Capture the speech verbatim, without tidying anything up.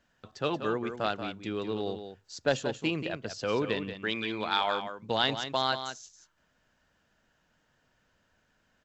October, we thought we'd do a little special themed episode and bring you our blind spots,